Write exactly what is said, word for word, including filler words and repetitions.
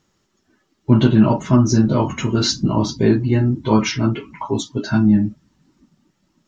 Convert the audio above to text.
Unter den Opfern sind auch Touristen aus Belgien, Deutschland und Großbritannien.